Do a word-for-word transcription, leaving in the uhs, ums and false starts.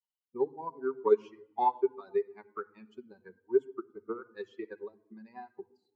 No longer was she haunted by the apprehension that had whispered to her as she had left Minneapolis.